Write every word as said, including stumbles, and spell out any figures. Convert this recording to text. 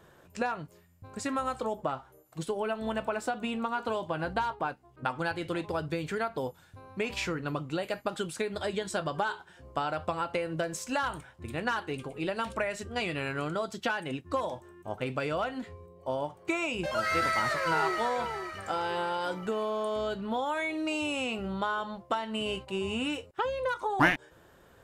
lang. Kasi mga tropa, gusto ko lang muna pala sabihin mga tropa na dapat, bago natin tuloy itong adventure na to, make sure na mag-like at mag-subscribe na kayo dyan sa baba para pang attendance lang. Tignan natin kung ilan ang present ngayon na nanonood sa channel ko. Okay ba yon? Okay. Okay, papasok na ako. Uh, good morning, Ma'am Paniki. Hay nako.